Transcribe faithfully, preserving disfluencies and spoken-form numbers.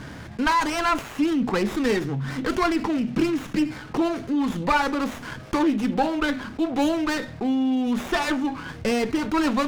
Na Arena cinco, é isso mesmo. Eu tô ali com o Príncipe, com os Bárbaros, Torre de Bomber, o Bomber, o Servo. É, tô levando